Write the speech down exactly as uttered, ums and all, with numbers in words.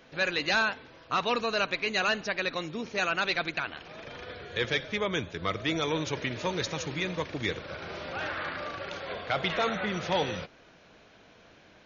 Verle ya a bordo de la pequeña lancha que le conduce a la nave capitana. Efectivamente, Martín Alonso Pinzón está subiendo a cubierta. Capitán Pinzón.